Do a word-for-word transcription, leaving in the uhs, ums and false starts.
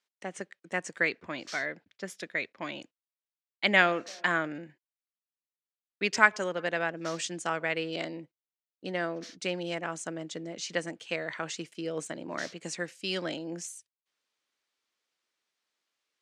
That's a that's a great point, Barb. Just a great point. I know um, we talked a little bit about emotions already, and you know, Jamie had also mentioned that she doesn't care how she feels anymore because her feelings